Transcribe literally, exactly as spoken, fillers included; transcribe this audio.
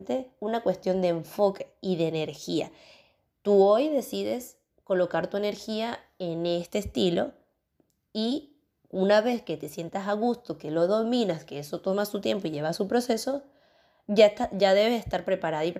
una cuestión de enfoque y de energía. Tú hoy decides colocar tu energía en este estilo y una vez que te sientas a gusto, que lo dominas, que eso toma su tiempo y lleva su proceso, ya, está, ya debes estar preparada y